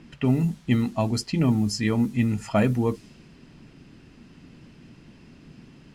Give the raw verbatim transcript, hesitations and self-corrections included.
Stiftung im Augustinermuseum in Freiburg